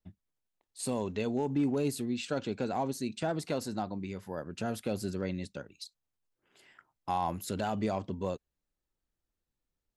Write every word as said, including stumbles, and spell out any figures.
So there will be ways to restructure it, because obviously Travis Kelce is not going to be here forever. Travis Kelce is already in his thirties. Um, so that'll be off the book.